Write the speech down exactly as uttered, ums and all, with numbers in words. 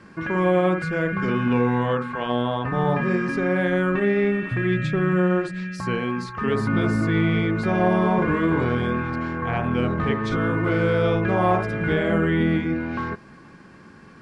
Protect the Lord from all his erring creatures, since Christmas seems all ruined, and the picture will not vary.